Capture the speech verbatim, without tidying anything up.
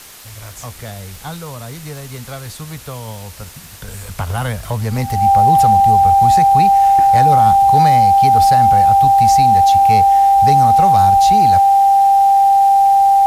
Grazie. Ok, allora io direi di entrare subito per, per parlare ovviamente di Paluzza, motivo per cui sei qui. E allora, come chiedo sempre a tutti i sindaci che vengono a trovarci, la